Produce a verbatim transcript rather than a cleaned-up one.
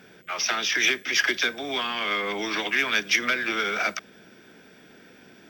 Alors c'est un sujet plus que tabou, hein. Euh, aujourd'hui, on a du mal de, à